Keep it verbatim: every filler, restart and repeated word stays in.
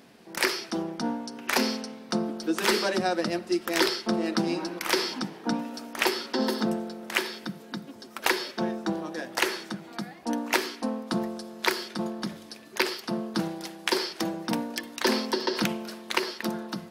Does anybody have an empty can canteen? Okay.